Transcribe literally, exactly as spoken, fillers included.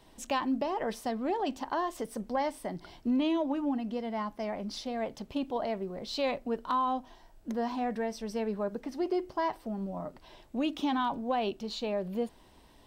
It's gotten better, so really to us it's a blessing. Now we want to get it out there and share it to people everywhere. Share it with all the hairdressers everywhere, because we do platform work. We cannot wait to share this